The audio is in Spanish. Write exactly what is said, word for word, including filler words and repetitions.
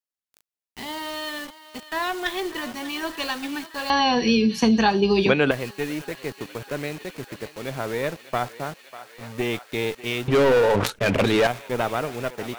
Eh, está más entretenido que la misma historia de, central, digo yo. Bueno, la gente dice que supuestamente que si te pones a ver pasa de que ellos en realidad grabaron una película.